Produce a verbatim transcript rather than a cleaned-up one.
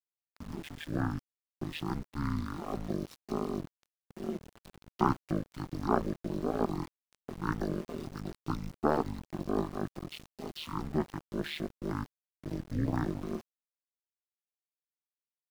filosofoi presenti hanno detto che dobbiamo trovare almeno almeno tentare di trovare un'altra azienda che possa poi produrre